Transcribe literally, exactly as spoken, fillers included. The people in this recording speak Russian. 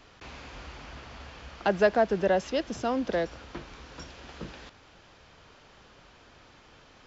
От заката до рассвета саундтрек.